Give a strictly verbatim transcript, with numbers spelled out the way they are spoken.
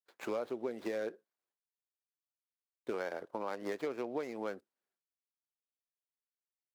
主要是问一些，对，也就是问一问